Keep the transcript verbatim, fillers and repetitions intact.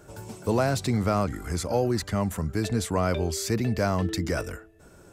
The lasting value has always come from business rivals sitting down together.